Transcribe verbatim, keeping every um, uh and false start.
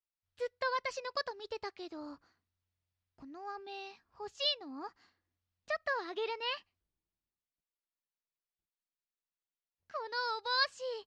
ずっと私のこと見てたけど、この飴欲しいの？ちょっとあげるね。このお帽子